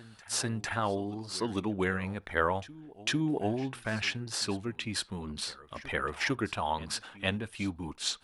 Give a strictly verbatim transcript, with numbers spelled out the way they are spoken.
and towels, a little wearing apparel, two old-fashioned silver teaspoons, a pair of sugar tongs, and a few boots.